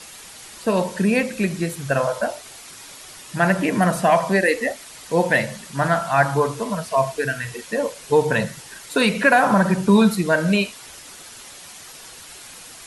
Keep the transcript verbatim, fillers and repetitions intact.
So create click చేసిన తర్వాత మనకి మన సాఫ్ట్వేర్ అయితే ఓపెన్ అయింది. మన ఆర్ట్ బోర్డ్తో మన సాఫ్ట్వేర్ అనేది అయితే ఓపెన్ అయింది. సో ఇక్కడ మనకి టూల్స్ ఇవన్నీ